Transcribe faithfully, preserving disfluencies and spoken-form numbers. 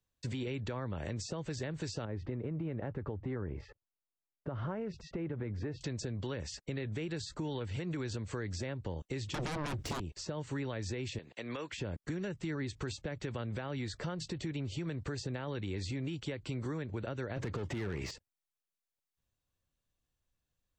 va dharma and self is emphasized in Indian ethical theories. The highest state of existence and bliss, in Advaita school of Hinduism for example, is jivamukti, self-realization, and moksha. Guna theory's perspective on values constituting human personality is unique yet congruent with other ethical theories.